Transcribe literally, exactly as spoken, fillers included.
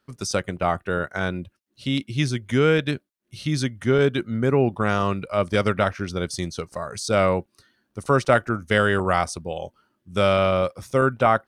the second Doctor, and he he's a good he's a good middle ground of the other Doctors that I've seen so far. So the first Doctor, very irascible. The third Doctor